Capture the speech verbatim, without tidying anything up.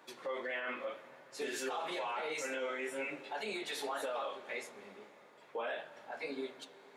program a so just copy and paste for no reason. I think you just want to so, copy and paste maybe. What? I think you